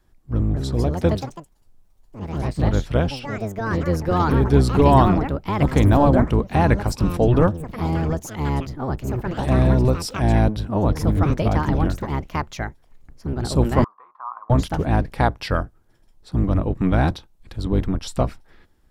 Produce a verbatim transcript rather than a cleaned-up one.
Selected. Refresh. It is gone. It is gone. It is gone. Okay, now I want to add a custom folder. Uh, let's add. Oh, I can. So from data, uh, let's add. Oh, I can. So from data, I want to add capture. So I'm going to open that. So from data, I want to add capture. So I'm going to open that. It has way too much stuff.